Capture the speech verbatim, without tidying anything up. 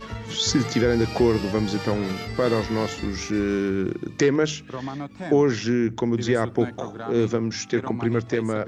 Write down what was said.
Se estiverem de acordo, vamos então para os nossos uh, temas. Hoje, como eu dizia há pouco, uh, vamos ter como primeiro tema